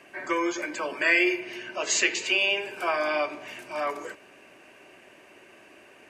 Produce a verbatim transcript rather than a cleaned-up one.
Goes until May of sixteen. Um, uh,